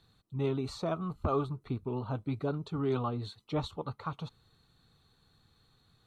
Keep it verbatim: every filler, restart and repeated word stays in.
Nearly seven thousand people had begun to realize just what a catastrophic